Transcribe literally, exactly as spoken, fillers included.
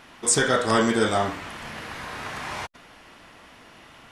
Circa drei Meter lang.